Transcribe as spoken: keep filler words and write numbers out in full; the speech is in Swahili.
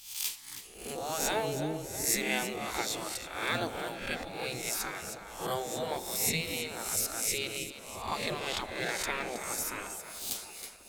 Zangu zimeanguka zote, maana kuna upepo mwingi sana unaovuma kusini na kaskazini kwa kilomita kumi na tano kwa saa.